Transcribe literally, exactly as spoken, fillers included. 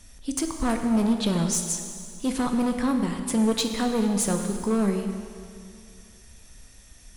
He took part in many jousts. He fought many combats in which he covered himself with glory.